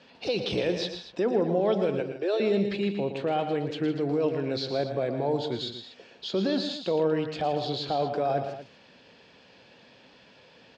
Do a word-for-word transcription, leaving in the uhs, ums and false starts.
Hey kids, there were more than a million people traveling through the wilderness led by Moses. So this story tells us how God